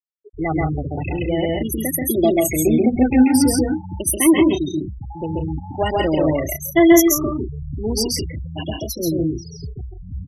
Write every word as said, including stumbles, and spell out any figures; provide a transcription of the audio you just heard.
La mayoría de artistas y la excelente programación están aquí, veinticuatro horas. Música para tus oídos.